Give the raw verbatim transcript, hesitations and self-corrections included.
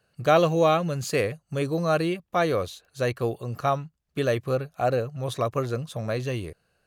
गालह'आ मोनसे मैगंआरि पायस जायखौ ओंखाम, बिलाइफोर आरो मस्लाफोरजों संनाय जायो।